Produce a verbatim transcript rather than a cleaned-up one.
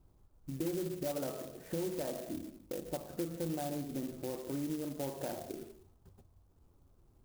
David developed Showtaxi, a subscription management for premium podcasters.